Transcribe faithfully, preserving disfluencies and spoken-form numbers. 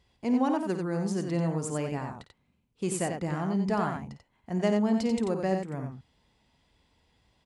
In one of the rooms the dinner was laid out. He sat down and dined, and then went into a bedroom.